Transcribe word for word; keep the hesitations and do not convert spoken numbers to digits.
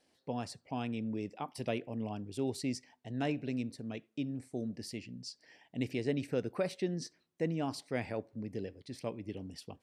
by supplying him with up-to-date online resources, enabling him to make informed decisions. And if he has any further questions, then he asks for our help and we deliver, just like we did on this one.